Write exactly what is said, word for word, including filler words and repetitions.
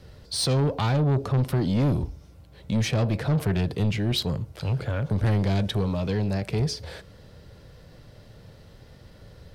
So I will comfort you. You shall be comforted in Jerusalem. Okay. Comparing God to a mother in that case.